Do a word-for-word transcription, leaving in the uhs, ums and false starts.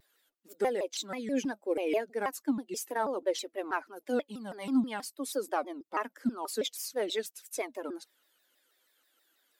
В далечна Южна Корея градска магистрала беше премахната и на нейно място създаден парк, носещ свежест в центъра на